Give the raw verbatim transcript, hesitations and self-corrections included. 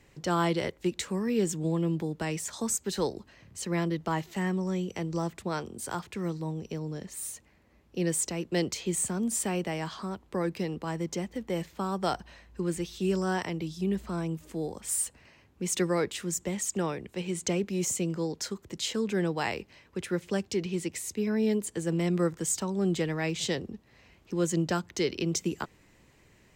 died at Victoria's Warrnambool Base Hospital, surrounded by family and loved ones after a long illness. In a statement, his sons say they are heartbroken by the death of their father, who was a healer and a unifying force. Mister Roach was best known for his debut single Took the Children Away, which reflected his experience as a member of the Stolen Generation. He was inducted into the